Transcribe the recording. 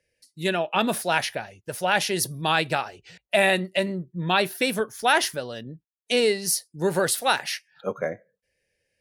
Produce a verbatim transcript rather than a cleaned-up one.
you know, I'm a Flash guy. The Flash is my guy. And and my favorite Flash villain is Reverse Flash. Okay.